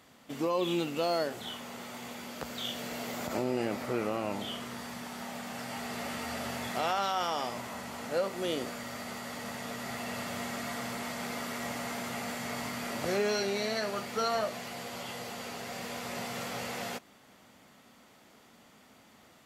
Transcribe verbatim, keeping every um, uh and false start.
It glows in the dark. I'm gonna put it on. Ah, help me. Hell yeah, what's up?